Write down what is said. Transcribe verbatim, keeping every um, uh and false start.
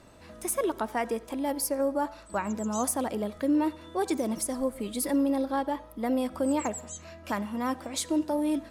تسلق فادي التلة بصعوبة، وعندما وصل إلى القمة وجد نفسه في جزء من الغابة لم يكن يعرفه. كان هناك عشب طويل